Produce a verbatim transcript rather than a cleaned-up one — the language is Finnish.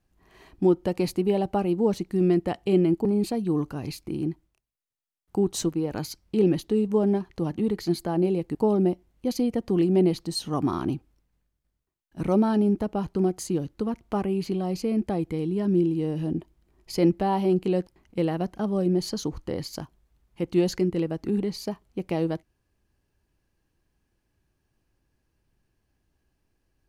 Mutta kesti vielä pari vuosikymmentä ennen kuin ninsa julkaistiin. Kutsuvieras ilmestyi vuonna tuhatyhdeksänsataaneljäkymmentäkolme ja siitä tuli menestysromaani. Romaanin tapahtumat sijoittuvat pariisilaiseen taiteilijamiljööhön. Sen päähenkilöt elävät avoimessa suhteessa. He työskentelevät yhdessä ja käyvät